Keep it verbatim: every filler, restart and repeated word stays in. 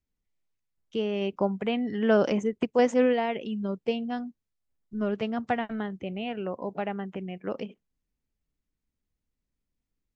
que compren lo, ese tipo de celular y no tengan, no lo tengan para mantenerlo o para mantenerlo. es-